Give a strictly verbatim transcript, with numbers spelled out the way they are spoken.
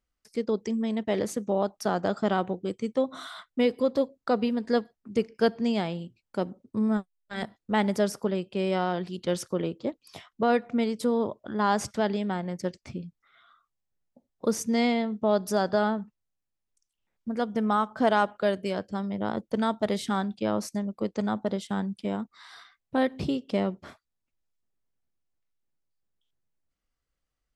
के दो तीन महीने पहले से बहुत ज्यादा खराब हो गई थी, तो मेरे को तो कभी मतलब दिक्कत नहीं आई कब मैनेजर्स को लेके या लीडर्स को लेके। बट मेरी जो लास्ट वाली मैनेजर थी, उसने बहुत ज्यादा मतलब दिमाग खराब कर दिया था मेरा, इतना परेशान किया उसने मेरे को, इतना परेशान किया। पर ठीक है अब।